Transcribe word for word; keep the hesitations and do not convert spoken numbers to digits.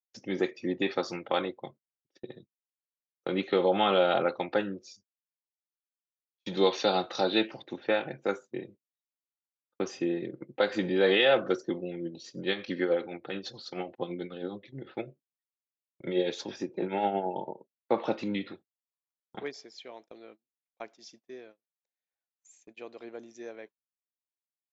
toutes mes activités, façon de parler, quoi. C'est tandis que vraiment à la à la campagne, tu tu dois faire un trajet pour tout faire et ça c'est ça c'est pas que c'est désagréable parce que bon, c'est des gens qui vivent à la campagne sont sûrement pour une bonne raison qu'ils le font, mais heu, je trouve que c'est tellement pas pratique du tout. Ouais. Oui, c'est sûr, en termes de praticité, euh, c'est dur de rivaliser avec.